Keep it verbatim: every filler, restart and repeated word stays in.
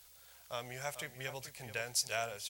Um, you have to be able to condense data